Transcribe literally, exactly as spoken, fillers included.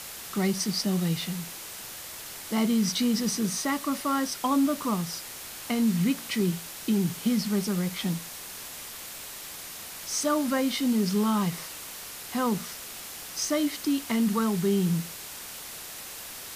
grace of salvation. That is Jesus' sacrifice on the cross and victory in his resurrection. Salvation is life, health, safety and well-being.